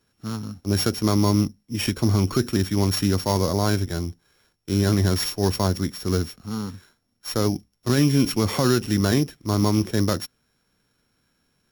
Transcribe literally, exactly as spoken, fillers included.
Mm. And they said to my mum, you should come home quickly if you want to see your father alive again. He only has four or five weeks to live. Mm. So arrangements were hurriedly made. My mum came back.